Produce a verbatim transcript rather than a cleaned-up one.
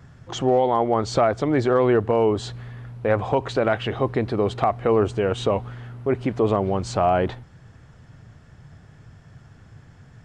Hooks were all on one side. Some of these earlier bows, they have hooks that actually hook into those top pillars there, so we're going to keep those on one side.